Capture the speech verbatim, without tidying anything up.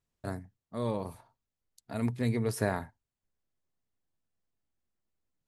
يعني اوه، انا ممكن اجيب له ساعة.